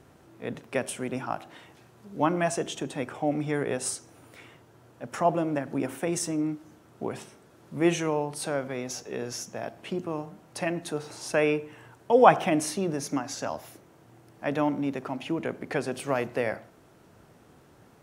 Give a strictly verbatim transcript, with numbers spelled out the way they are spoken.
it gets really hot. One message to take home here is a problem that we are facing with visual surveys is that people tend to say, oh, I can see this myself. I don't need a computer because it's right there.